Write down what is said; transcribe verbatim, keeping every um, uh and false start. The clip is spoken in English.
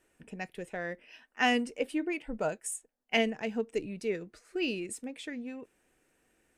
connect with her. And if you read her books, and I hope that you do, please make sure you